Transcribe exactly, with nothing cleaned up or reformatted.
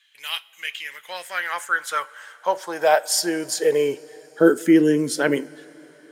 not making him a qualifying offer, and so hopefully that soothes any hurt feelings. I mean,